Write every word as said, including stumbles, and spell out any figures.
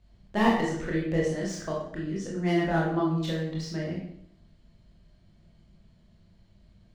"That is a pretty business," called the bees, and ran about among each other in dismay.